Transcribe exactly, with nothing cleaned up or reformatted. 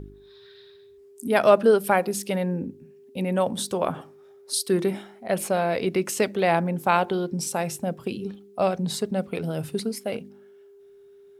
Jeg oplevede faktisk en, en enorm stor støtte. Altså et eksempel er, at min far døde den sekstende april, og den syttende april havde jeg fødselsdag.